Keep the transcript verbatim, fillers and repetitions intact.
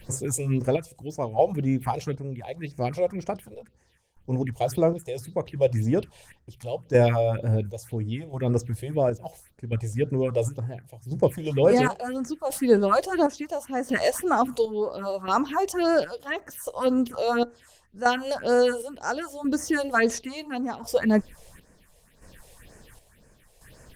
Das ist ein relativ großer Raum, wo die Veranstaltung, die eigentliche Veranstaltung stattfindet und wo die Preisverleihung ist. Der ist super klimatisiert. Ich glaube, der äh, das Foyer, wo dann das Buffet war, ist auch klimatisiert, nur da sind dann einfach super viele Leute. Ja, da sind super viele Leute, da steht das heiße Essen auf so äh, Warmhalterecks und äh, dann äh, sind alle so ein bisschen, weil stehen dann ja auch so Energie